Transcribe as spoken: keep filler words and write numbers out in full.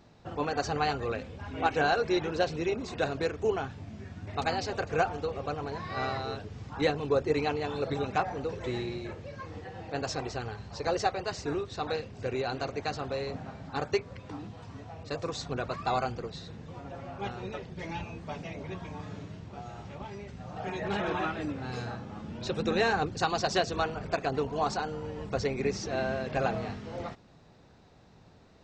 pementasan wayang golek. Padahal di Indonesia sendiri ini sudah hampir punah. Makanya saya tergerak untuk apa namanya, uh, ya membuat iringan yang lebih lengkap untuk dipentaskan di sana. Sekali saya pentas dulu sampai dari Antartika sampai Arktik, saya terus mendapat tawaran terus. Mas, ini dengan bahasa Inggris dengan Jawa ini uh, sebetulnya sama saja, cuman tergantung penguasaan bahasa Inggris uh, dalamnya.